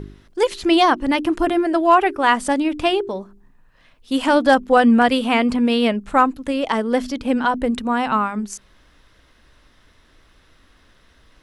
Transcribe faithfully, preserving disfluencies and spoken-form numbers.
Lift me up, and I can put him in the water glass on your table." He held up one muddy hand to me, and promptly I lifted him up into my arms.